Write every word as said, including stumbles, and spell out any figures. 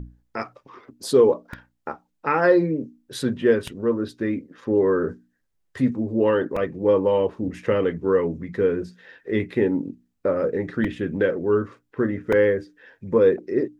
I, so I suggest real estate for people who aren't like well off, who's trying to grow, because it can uh, increase your net worth pretty fast. But it